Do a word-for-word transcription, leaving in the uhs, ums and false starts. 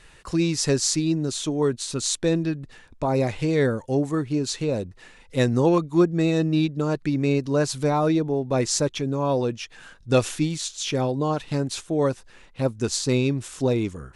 Cleese has seen the sword suspended by a hair over his head, and though a good man need not be made less valuable by such a knowledge, the feast shall not henceforth have the same flavor.